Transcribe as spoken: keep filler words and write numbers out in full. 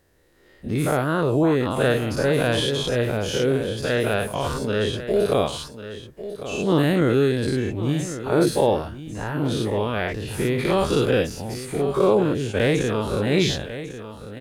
Die verhalen hoor je tijdens deze podcast. Zonder hem wil je natuurlijk niet uitvallen. Daarom is het belangrijk dat je veerkrachtig bent. Voorkomen is beter dan genezen.